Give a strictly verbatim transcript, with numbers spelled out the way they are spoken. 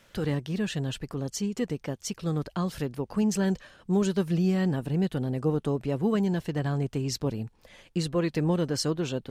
То реагираше на шпекулациите дека циклонот Алфред во Квинсленд може да влијае на времето на неговото објавување на федералните избори. Изборите мора да се одржат